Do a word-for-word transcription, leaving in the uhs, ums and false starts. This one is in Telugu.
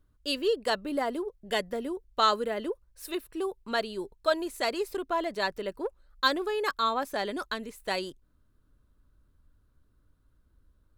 ఇవి గబ్బిలాలు, గద్దలు, పావురాలు, స్విఫ్ట్లు మరియు కొన్ని సరీసృపాల జాతులకు అనువైన ఆవాసాలను అందిస్తాయి.